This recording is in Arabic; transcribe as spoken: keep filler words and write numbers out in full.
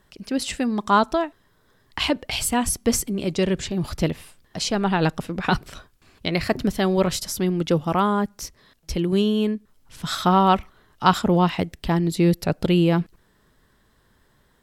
أنت بس تشوفين مقاطع. أحب إحساس بس إني أجرب شيء مختلف، أشياء ما لها علاقة في بعض. يعني أخذت مثلا ورش تصميم مجوهرات، تلوين، فخار، آخر واحد كان زيوت عطرية.